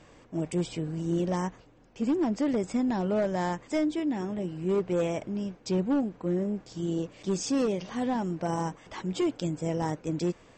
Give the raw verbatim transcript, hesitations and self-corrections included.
我就属意啦。其实俺做了才拿落了，咱就拿了预备，你这部工具其实他让吧，他们就现在了，点这